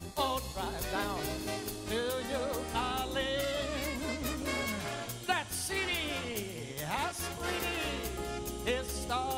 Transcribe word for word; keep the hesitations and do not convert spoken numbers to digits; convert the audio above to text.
Oh, drive down to New Orleans. That city, how sweet is starting.